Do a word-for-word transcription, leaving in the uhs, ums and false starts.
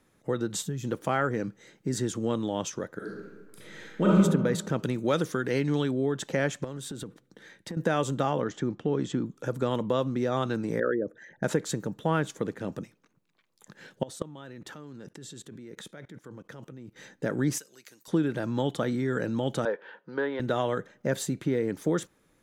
or the decision to fire him is his one-loss record. One Houston-based company, Weatherford, annually awards cash bonuses of ten thousand dollars to employees who have gone above and beyond in the area of ethics and compliance for the company. While some might intone that this is to be expected from a company that recently concluded a multi-year and multi-million dollar F C P A enforcement